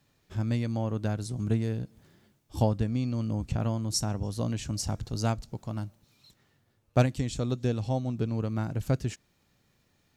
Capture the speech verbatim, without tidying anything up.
همه ما رو در زمره خادمین و نوکران و سربازانشون ثبت و ضبط بکنن، برای اینکه انشالله دلهامون به نور معرفتش